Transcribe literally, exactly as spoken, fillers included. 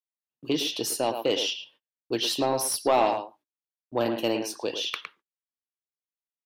Wish to sell fish, which smells swell when getting squished.